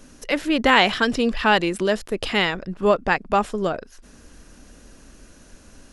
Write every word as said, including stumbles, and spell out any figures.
Every day, hunting parties left the camp and brought back buffaloes.